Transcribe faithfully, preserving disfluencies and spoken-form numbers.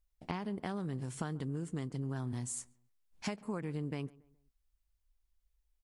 Add an element of fun to movement and wellness. Headquartered in Bangkok.